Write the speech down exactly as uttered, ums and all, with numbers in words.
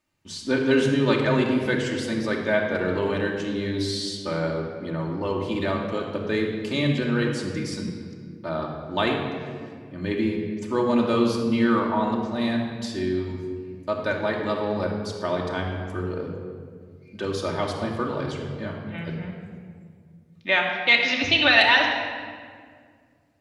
There's new like L E D fixtures, things like that, that are low energy use, uh, you know, low heat output, but they can generate some decent uh, light. You know, maybe throw one of those near or on the plant to up that light level. That's probably time for a dose of houseplant fertilizer. Yeah. Mm-hmm. Yeah, yeah. Because if you think about it, as